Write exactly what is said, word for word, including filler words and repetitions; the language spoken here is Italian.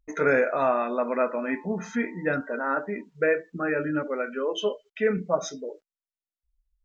Inoltre ha lavorato nei Puffi, Gli Antenati, Beb Maialino Coraggioso, Kim Possible.